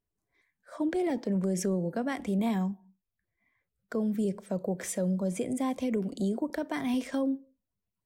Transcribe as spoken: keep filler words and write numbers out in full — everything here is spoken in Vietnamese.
Không biết là tuần vừa rồi của các bạn thế nào? Công việc và cuộc sống có diễn ra theo đúng ý của các bạn hay không?